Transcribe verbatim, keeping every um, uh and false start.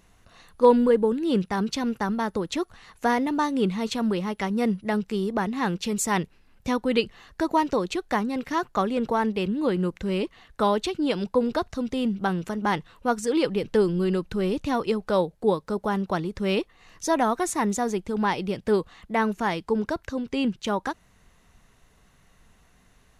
gồm mười bốn nghìn tám trăm tám mươi ba tổ chức và năm mươi ba nghìn hai trăm mười hai cá nhân đăng ký bán hàng trên sàn. Theo quy định, cơ quan tổ chức cá nhân khác có liên quan đến người nộp thuế có trách nhiệm cung cấp thông tin bằng văn bản hoặc dữ liệu điện tử người nộp thuế theo yêu cầu của cơ quan quản lý thuế. Do đó, các sàn giao dịch thương mại điện tử đang phải cung cấp thông tin cho các